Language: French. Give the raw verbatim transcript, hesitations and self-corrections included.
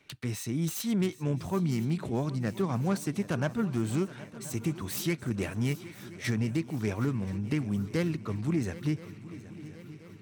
P C ici, mais mon premier micro-ordinateur à moi, c'était un Apple deux E. C'était au siècle dernier. Je n'ai découvert le monde des Wintel, comme vous les appelez,